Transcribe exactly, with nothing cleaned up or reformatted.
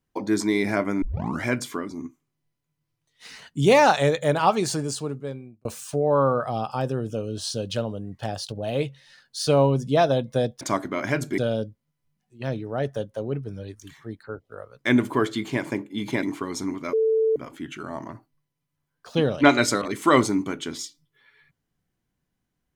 Disney having their heads frozen. Yeah, and, and obviously this would have been before uh, either of those uh, gentlemen passed away. So yeah, that that talk about heads being. Uh, yeah, you're right. That that would have been the, the precursor of it. And of course, you can't think you can't think Frozen without about Futurama. Clearly, not necessarily Frozen, but just